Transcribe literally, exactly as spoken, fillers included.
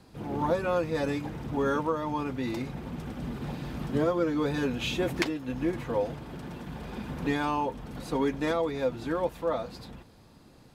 right on heading wherever I want to be. Now I'm going to go ahead and shift it into neutral. Now, so we, now we have zero thrust.